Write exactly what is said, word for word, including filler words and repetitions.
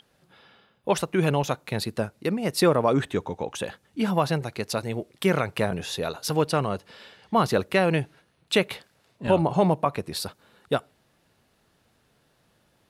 Ostat yhden osakkeen sitä ja meet seuraavaan yhtiökokoukseen. Ihan vaan sen takia, että sä oot niinku kerran käynyt siellä. Sä voit sanoa, että mä oon siellä käynyt, check, homma, homma paketissa. Ja